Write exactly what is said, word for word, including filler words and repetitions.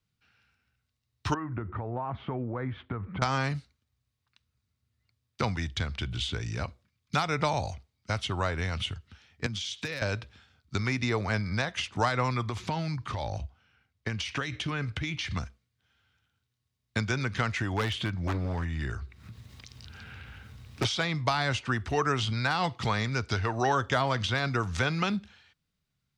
proved a colossal waste of time? Don't be tempted to say, yep. Not at all. That's the right answer. Instead, the media went next right onto the phone call and straight to impeachment. And then the country wasted one more year. The same biased reporters now claim that the heroic Alexander Vindman